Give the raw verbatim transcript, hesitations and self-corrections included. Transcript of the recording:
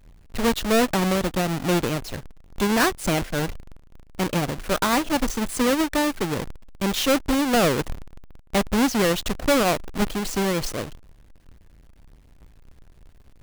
To which Lord Elmwood again made answer, "Do not, Sandford," and added, "for I have a sincere regard for you, and should be loath at these years to quarrel with you seriously."